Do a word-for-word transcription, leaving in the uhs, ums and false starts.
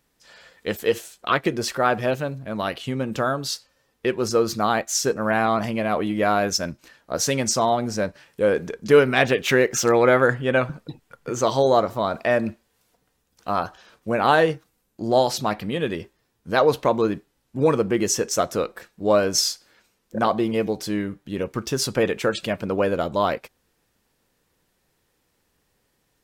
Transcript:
If if I could describe heaven in like human terms, it was those nights sitting around, hanging out with you guys, and uh, singing songs and uh, doing magic tricks or whatever. You know, it was a whole lot of fun. And uh, when I lost my community, that was probably one of the biggest hits I took, was not being able to, you know, participate at church camp in the way that I'd like.